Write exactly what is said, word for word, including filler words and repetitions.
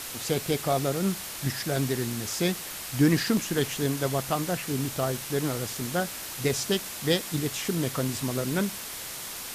S T K'ların güçlendirilmesi, dönüşüm süreçlerinde vatandaş ve müteahhitlerin arasında destek ve iletişim mekanizmalarının